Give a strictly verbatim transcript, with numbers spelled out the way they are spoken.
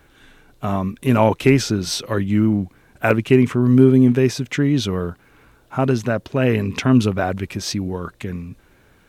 Um, in all cases, are you advocating for removing invasive trees, or how does that play in terms of advocacy work? And